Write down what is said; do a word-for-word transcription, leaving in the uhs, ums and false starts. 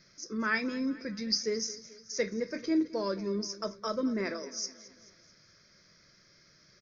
Mining produces significant volumes of other metals.